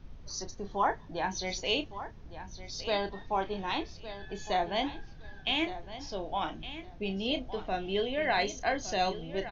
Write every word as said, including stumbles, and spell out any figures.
sixty-four. The answer is eight. Square root of forty-nine is seven, and so on. We need to familiarize ourselves with